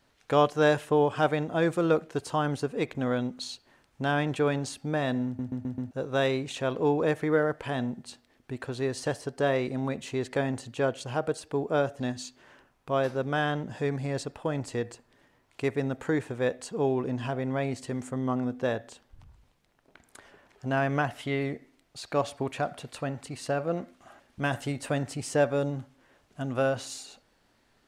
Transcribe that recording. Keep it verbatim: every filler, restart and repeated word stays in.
God, therefore, having overlooked the times of ignorance, now enjoins men that they shall all everywhere repent, because he has set a day in which he is going to judge the habitable earthness by the man whom he has appointed, giving the proof of it to all in having raised him from among the dead. And now in Matthew's Gospel, chapter twenty-seven, Matthew twenty-seven and verse